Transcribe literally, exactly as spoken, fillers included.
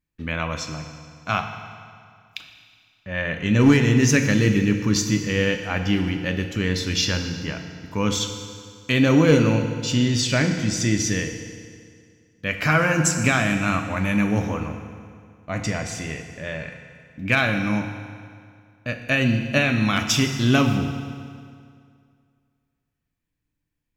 Mera was like, ah, uh, in a way, the second lady they posted a idea with added to a social media because in a way, no, she is trying to say, say the current guy now on any wohono. What I say, uh, guy no, and a match level.